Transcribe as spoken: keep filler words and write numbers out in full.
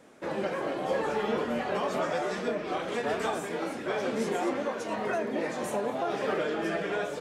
Je savais pas.